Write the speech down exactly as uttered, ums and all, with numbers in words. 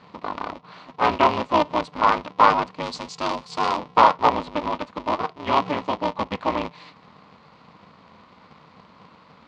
I don't know. And on the four points behind by Hodkinson still, so that one was a bit more difficult, but European football could be coming